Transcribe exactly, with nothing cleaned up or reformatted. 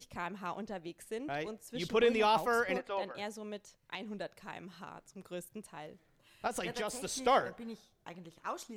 Kilometer pro Stunde unterwegs sind right? und zwischen you put in the offer and it's over. Dann eher so mit hundert Kilometer pro Stunde zum größten Teil. That's like ja, just the start. Da bin ich eigentlich ausschließlich